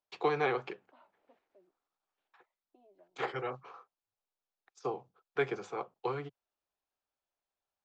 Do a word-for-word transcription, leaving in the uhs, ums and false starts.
聞こえないわけ。あ、確かに。いいじゃん。だから、そう、だけどさ、泳ぎ